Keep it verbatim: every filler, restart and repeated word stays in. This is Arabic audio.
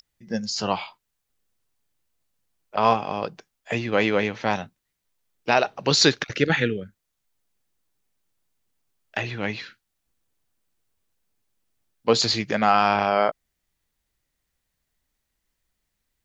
جدا الصراحه. اه اه د- ايوه ايوه ايوه فعلا. لا لا بص التركيبه حلوه. ايوه ايوه. بص يا سيدي انا.